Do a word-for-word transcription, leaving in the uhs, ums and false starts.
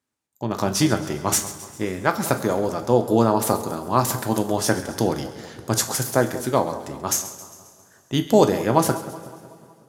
こんな感じになっています。えー、中作や王座と郷田正九段は先ほど申し上げた通り、まあ、直接対決が終わっています。で一方で山崎